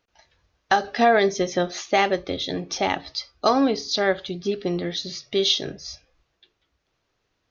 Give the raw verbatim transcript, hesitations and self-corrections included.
Occurrences of sabotage and theft only serve to deepen their suspicions.